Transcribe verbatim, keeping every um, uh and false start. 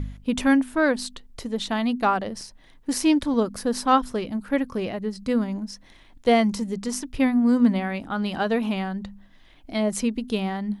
He turned first to the shiny goddess, who seemed to look so softly and critically at his doings, then to the disappearing luminary on the other hand, and as he began,